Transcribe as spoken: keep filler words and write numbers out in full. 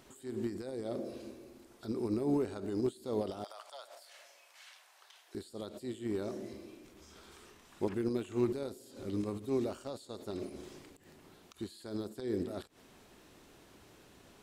في البداية أن أنوه بمستوى العلاقات الاستراتيجية وبالمجهودات المبذولة خاصة في السنتين الأخيرة